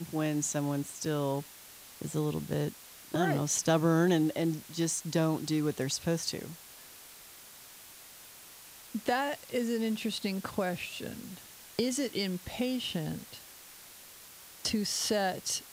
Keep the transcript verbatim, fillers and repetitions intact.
when someone still is a little bit, I don't right. know, stubborn and, and just don't do what they're supposed to? That is an interesting question. Is it impatient to set